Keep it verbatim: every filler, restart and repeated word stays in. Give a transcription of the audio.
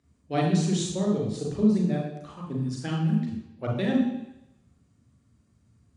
Why, Mister Sparlow, supposing that coffin is found empty, what then?